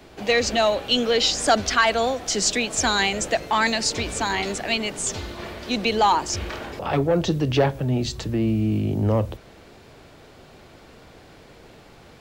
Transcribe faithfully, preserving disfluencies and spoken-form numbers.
There's no English subtitle to street signs. There are no street signs. I mean, it's, you'd be lost. I wanted the Japanese to be not